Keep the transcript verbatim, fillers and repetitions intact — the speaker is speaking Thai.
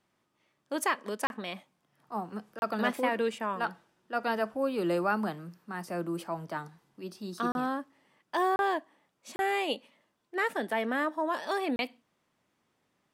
รู้จักรู้จักไหมอ๋อเรากำลังจะพูดมาเซลดูชองเรากำลังจะพูดอยู่เลยว่าเหมือนมาเซลดูชองจังวิธีคิดเนี่ยเออใช่น่าสนใจมากเพราะว่าเออเห็นไหม